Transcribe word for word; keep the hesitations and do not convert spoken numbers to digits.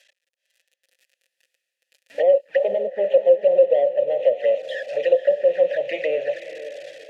देखो मैंने सोचा था कि हम लोग करना कैसे है, मुझे लगता है सिर्फ हम थर्टी डेज है